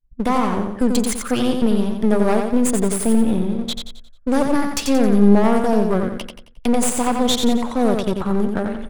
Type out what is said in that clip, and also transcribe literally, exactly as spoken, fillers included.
Thou, who didst create man in the likeness of the same image, let not tyranny mar thy work, and establish inequality upon the earth.